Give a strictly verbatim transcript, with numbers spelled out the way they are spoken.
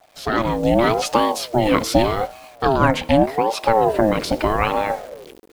So in the United States, we have seen a large increase coming from Mexico right now.